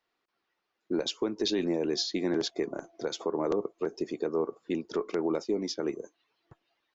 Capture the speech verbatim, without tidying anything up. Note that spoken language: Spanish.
Las fuentes lineales siguen el esquema: transformador, rectificador, filtro, regulación y salida.